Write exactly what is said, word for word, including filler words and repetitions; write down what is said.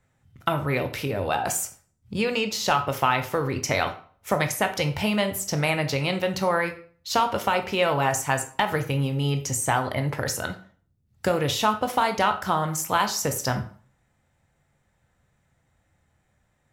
A real P O S. You need Shopify for retail. From accepting payments to managing inventory, Shopify P O S has everything you need to sell in person. Go to shopify.com slash system.